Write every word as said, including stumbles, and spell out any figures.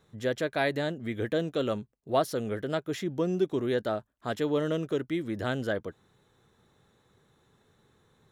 ज्याच्या कायद्यांत विघटन कलम, वा संघटना कशी बंद करूं येता, हाचें वर्णन करपी विधान जाय पडटा.